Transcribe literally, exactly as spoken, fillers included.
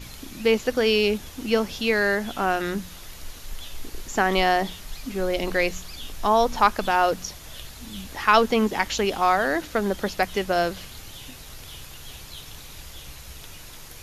basically you'll hear um, Sonia, Julia, and Grace all talk about how things actually are from the perspective of